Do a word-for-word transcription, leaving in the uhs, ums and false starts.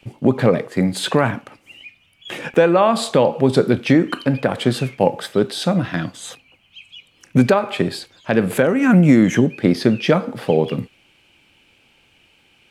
were collecting scrap. Their last stop was at the Duke and Duchess of Oxford's summer house. The Duchess had a very unusual piece of junk for them.